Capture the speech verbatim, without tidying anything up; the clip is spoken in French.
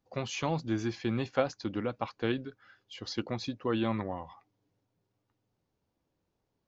conscience des effets néfastes de l'apartheid sur ses concitoyens noirs.